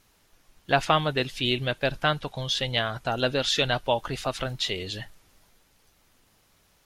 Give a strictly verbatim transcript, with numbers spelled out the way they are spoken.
La fama del film è pertanto consegnata alla versione apocrifa francese.